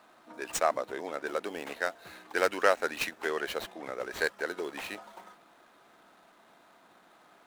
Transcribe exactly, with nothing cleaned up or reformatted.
del sabato e una della domenica, della durata di cinque ore ciascuna, dalle sette alle dodici,